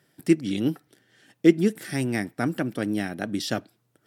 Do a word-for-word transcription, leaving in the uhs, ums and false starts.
tiếp diễn. Ít nhất hai nghìn tám trăm tòa nhà đã bị sập.